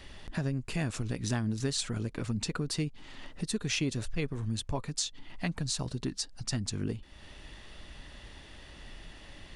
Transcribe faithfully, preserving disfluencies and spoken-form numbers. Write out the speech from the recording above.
Having carefully examined this relic of antiquity, he took a sheet of paper from his pocket and consulted it attentively.